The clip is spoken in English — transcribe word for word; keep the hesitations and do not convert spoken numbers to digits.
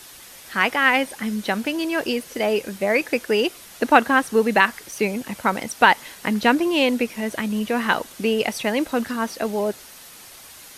Hi guys, I'm jumping in your ears today very quickly. The podcast will be back soon, I promise, but I'm jumping in because I need your help. The Australian Podcast Awards